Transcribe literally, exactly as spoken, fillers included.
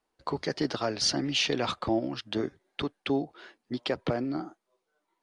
La cocathédrale Saint-Michel-Archange de Totonicapán